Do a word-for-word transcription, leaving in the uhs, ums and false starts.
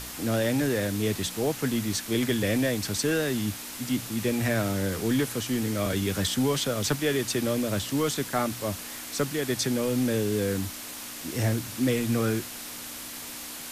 Noget andet er mere det store politisk, hvilke lande er interesseret i, i, de, i den her øh, olieforsyning og i ressourcer, og så bliver det til noget med ressourcekamp, og så bliver det til noget med, øh, ja, med noget